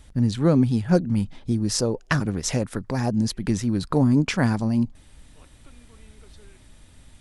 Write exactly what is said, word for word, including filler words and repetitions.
In his room he hugged me. He was so out of his head for gladness because he was going traveling.